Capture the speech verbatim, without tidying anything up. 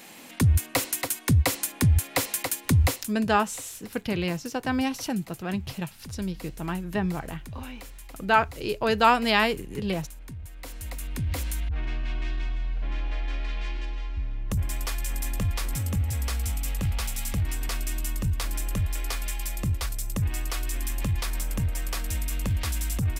Men da forteller Jesus at ja, men jeg kjente at det var en kraft som gikk ut av meg. Hvem var det? Oi. Og da, og da når jeg leste